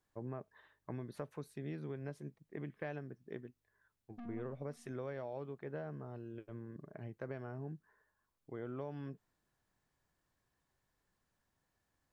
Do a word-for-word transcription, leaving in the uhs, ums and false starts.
هم هم بيصفوا السي فيز، والناس اللي بتتقبل فعلا بتتقبل، مم. وبيروحوا بس اللي هو يقعدوا كده مع اللي هيتابع معاهم، ويقول لهم